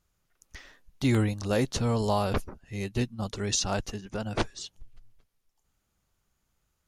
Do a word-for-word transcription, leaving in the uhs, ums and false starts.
During later life he did not recite his benefice.